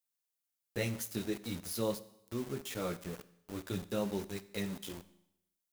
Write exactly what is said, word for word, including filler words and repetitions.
Thanks to the exhaust turbocharger, we could double the engine.